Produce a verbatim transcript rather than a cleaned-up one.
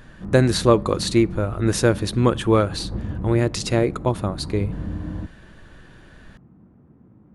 Then the slope got steeper and the surface much worse, and we had to take off our ski.